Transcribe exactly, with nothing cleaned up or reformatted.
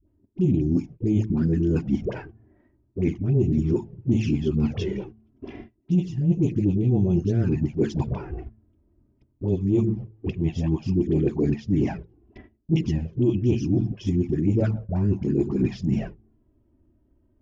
Di lui e il male della vita, e il pane Dio deciso dal cielo. Dice anche che dobbiamo mangiare di questo pane. Ovvio, e pensiamo subito all'Eucaristia. Di certo Gesù si riferiva anche all'Eucaristia.